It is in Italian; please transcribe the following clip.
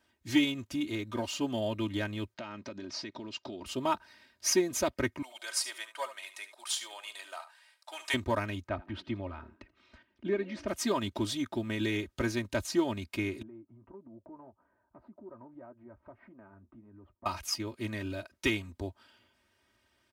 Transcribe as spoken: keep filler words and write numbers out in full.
venti e grosso modo gli anni ottanta del secolo scorso, ma senza precludersi eventualmente incursioni nella contemporaneità più stimolante. Le registrazioni, così come le presentazioni che le introducono, assicurano viaggi affascinanti nello spazio e nel tempo.